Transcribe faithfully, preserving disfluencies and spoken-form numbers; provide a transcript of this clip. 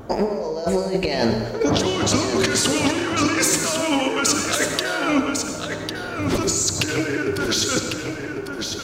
Oh, level again. George Lucas will re-release Star Wars again, again, the skinny edition.